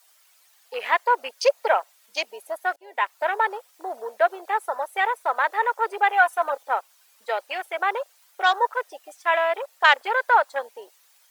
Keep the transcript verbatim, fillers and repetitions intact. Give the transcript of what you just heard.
ଏହା ତ ବିଚିତ୍ର ଯେ ବିଶେଷଜ୍ଞ ଡାକ୍ତରମାନେ ମୋ ମୁଣ୍ଡବିନ୍ଧା ସମସ୍ୟାର ସମାଧାନ ଖୋଜିବାରେ ଅସମର୍ଥ, ଯଦିଓ ସେମାନେ ପ୍ରମୁଖ ଚିକିତ୍ସାଳୟରେ କାର୍ଯ୍ୟରତ ଅଛନ୍ତି।